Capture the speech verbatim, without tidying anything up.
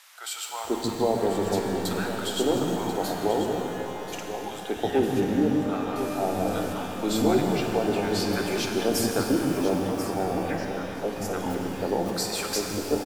Que ce soit dans un contexte personnel, que ce soit dans un bois, je te propose de lire à besoin les projets pour les gens. C'est gratuit, je vais rester à vous. Donc c'est sur